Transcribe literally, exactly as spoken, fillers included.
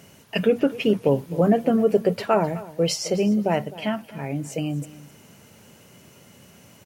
A group of people, one of them with a guitar, were sitting by the campfire and singing.